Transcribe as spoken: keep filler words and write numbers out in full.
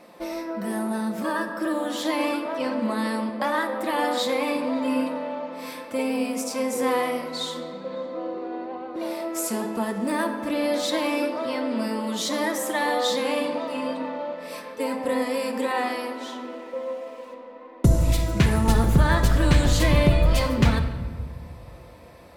Головокружение в моем отражении. Ты исчезаешь. Все под напряжением, мы уже в сражении. Ты проиграешь. Головокружение.